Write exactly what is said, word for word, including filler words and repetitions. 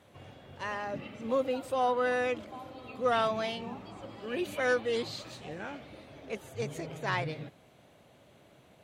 Uh, moving forward, growing, refurbished. Yeah. It's it's exciting.